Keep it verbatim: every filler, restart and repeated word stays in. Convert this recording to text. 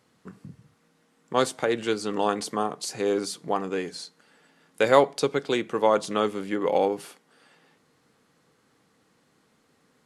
Most Pages in Line Smarts has one of these. The help typically provides an overview of